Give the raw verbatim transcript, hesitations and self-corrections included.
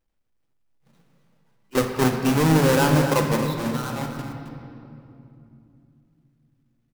Los cultivos de verano proporcionaron